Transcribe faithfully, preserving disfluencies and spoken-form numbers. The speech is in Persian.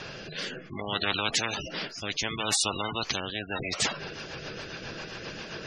معادلات حاکم بر سالن را تغییر دهید.